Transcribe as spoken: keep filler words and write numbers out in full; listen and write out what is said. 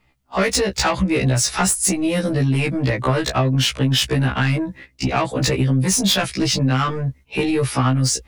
Heute tauchen wir in das faszinierende Leben der Goldaugenspringspinne ein, die auch unter ihrem wissenschaftlichen Namen Heliophanus